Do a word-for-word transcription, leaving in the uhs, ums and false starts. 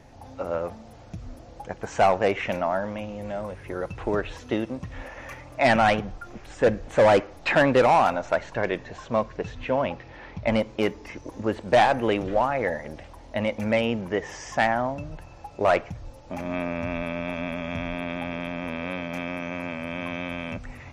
uh, at the Salvation Army, you know, if you're a poor student. And I said, so I turned it on as I started to smoke this joint, and it, it was badly wired, and it made this sound like, mm,